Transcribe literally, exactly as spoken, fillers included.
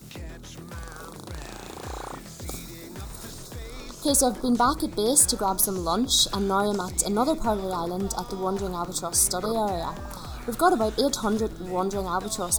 Okay, so I've been back at base to grab some lunch, and now I'm at another part of the island at the Wandering Albatross Study Area. We've got about eight hundred wandering albatross